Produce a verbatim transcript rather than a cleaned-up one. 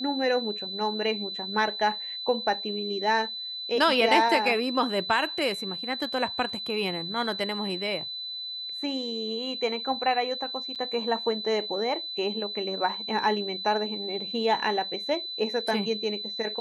números, muchos nombres, muchas marcas, compatibilidad. Eh, No, y en este que ya, vimos de partes, imagínate todas las partes que vienen. No, no tenemos idea. sí, tienen que comprar, hay otra cosita que es la fuente de poder, que es lo que le va a alimentar de energía a la P C. Eso Sí. también tiene que ser